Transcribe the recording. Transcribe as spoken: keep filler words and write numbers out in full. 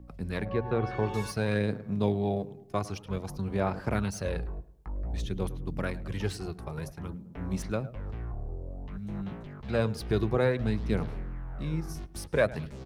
енергията, разхождам се много, това също ме възстановява, храня се, мисля, че доста добре, грижа се за това, наистина мисля, гледам да спя добре и медитирам и с, с приятели.